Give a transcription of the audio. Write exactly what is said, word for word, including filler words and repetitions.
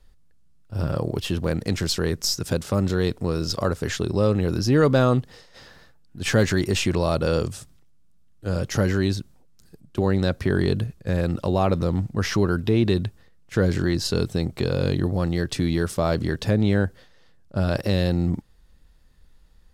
uh, which is when interest rates, the Fed funds rate was artificially low near the zero bound. The Treasury issued a lot of uh, treasuries during that period, and a lot of them were shorter dated treasuries. So think uh, your one year, two year, five year, ten year, uh, and